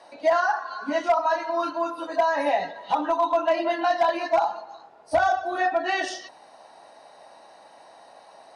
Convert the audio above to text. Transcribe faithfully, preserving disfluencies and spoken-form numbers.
क्या ये जो हमारी मूलभूत सुविधाएं हैं हम लोगों को नहीं मिलना चाहिए था? सब पूरे प्रदेश